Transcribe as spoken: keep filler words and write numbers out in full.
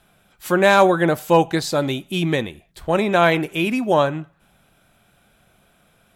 For now, we're going to focus on the E-mini twenty-nine eighty-one